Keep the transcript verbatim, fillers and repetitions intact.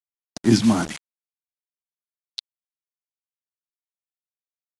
is money.